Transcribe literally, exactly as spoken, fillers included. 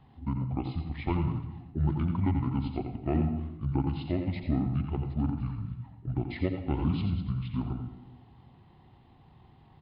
Democracia verschijning om 'n enkele megastad te bou en dat die status quo nie kan voortduur nie, omdat swak behuisingsdienslewering